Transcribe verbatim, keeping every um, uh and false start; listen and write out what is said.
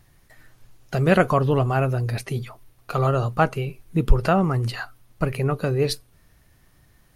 També recordo la mare d'en Castillo, que a l'hora del pati li portava menjar perquè no quedés